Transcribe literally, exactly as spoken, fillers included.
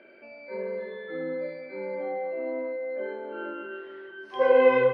Sing